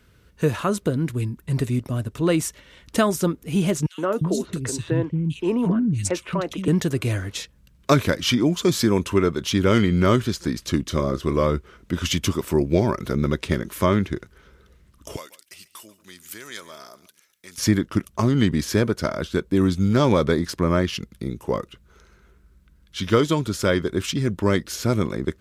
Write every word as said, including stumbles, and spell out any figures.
Her husband, when interviewed by the police, tells them he has no cause for concern anyone has tried to get into the garage. OK, she also said on Twitter that she had only noticed these two tyres were low because she took it for a warrant and the mechanic phoned her. Quote, he called me very alarmed and said it could only be sabotage, that there is no other explanation, end quote. She goes on to say that if she had braked suddenly, the